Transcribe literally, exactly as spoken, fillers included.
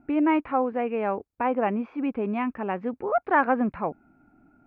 बे नायथाव जायगायाव बायग्रानि सिबिथायनि आंखाला जोबोद रागा जोंथाव।